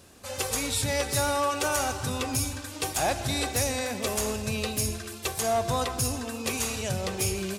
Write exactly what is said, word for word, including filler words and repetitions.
মিশে যাও না তুমি একই দেহ নিয়ে, যাব তুমি আমি